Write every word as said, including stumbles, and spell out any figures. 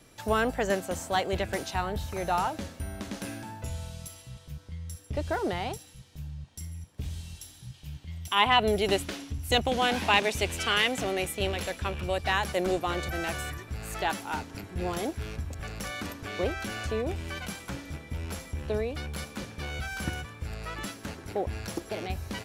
One presents a slightly different challenge to your dog. Good girl, May. I have them do this simple one five or six times, and when they seem like they're comfortable with that, then move on to the next step up. One, wait, two, three, four. Get it, May.